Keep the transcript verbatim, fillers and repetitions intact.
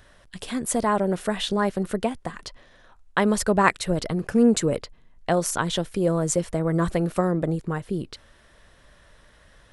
I can't set out on a fresh life and forget that. I must go back to it and cling to it, else I shall feel as if there were nothing firm beneath my feet.